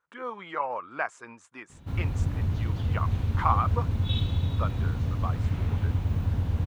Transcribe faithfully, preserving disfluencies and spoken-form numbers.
Do your lessons this instant, you young cub, thunders the vice warden.